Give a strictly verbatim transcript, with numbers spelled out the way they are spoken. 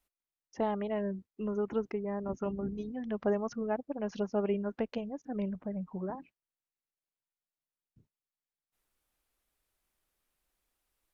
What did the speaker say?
O sea, mira, nosotros que ya no somos niños no podemos jugar, pero nuestros sobrinos pequeños también lo pueden jugar.